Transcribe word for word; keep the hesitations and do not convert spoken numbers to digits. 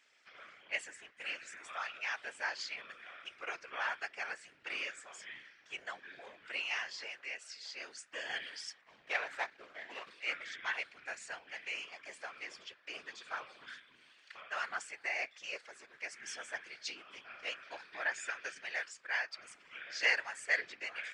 Essas empresas que estão alinhadas à agenda. E, por outro lado, aquelas empresas que não cumprem a agenda E S G, os danos que elas acumulam em termos de má reputação também, a questão mesmo de perda de valor. Então, a nossa ideia aqui é fazer com que as pessoas acreditem que a incorporação das melhores práticas gera uma série de benefícios.